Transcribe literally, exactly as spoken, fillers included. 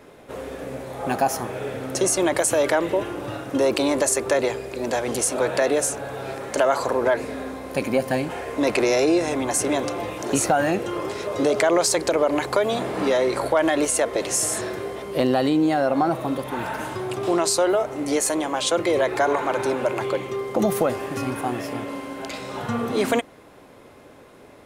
¿Una casa? Sí, sí, una casa de campo de quinientas hectáreas, quinientas veinticinco hectáreas, trabajo rural. ¿Te criaste ahí? Me crié ahí desde mi nacimiento. ¿Hija de? De Carlos Héctor Bernasconi y ahí Juana Alicia Pérez. ¿En la línea de hermanos cuántos tuviste? Uno solo, diez años mayor, que era Carlos Martín Bernasconi. ¿Cómo fue esa infancia? Y fue